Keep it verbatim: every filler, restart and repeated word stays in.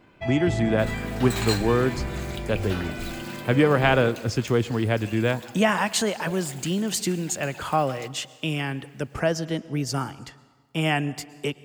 Leaders do that with the words that they use. Have you ever had a, a situation where you had to do that? Yeah, actually, I was dean of students at a college, and the president resigned. And it